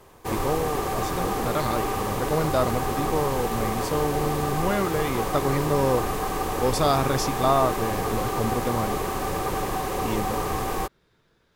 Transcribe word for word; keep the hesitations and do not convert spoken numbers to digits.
El tipo básicamente no era nadie, me recomendaron, este tipo me hizo un mueble y está cogiendo cosas recicladas de los escombros de María. Y entonces,